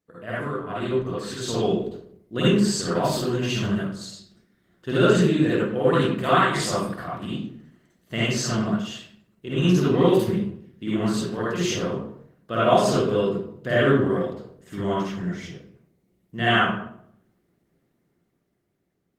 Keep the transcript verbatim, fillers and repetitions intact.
wherever audiobooks are sold. Links are also in the show notes. To those of you that have already got yourself a copy, thanks so much. It means the world to me that you want to support the show, but also build a better world through entrepreneurship. Now,